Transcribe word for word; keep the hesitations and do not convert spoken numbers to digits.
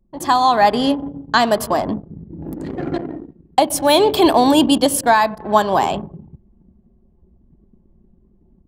Tell already, I'm a twin. A twin can only be described one way.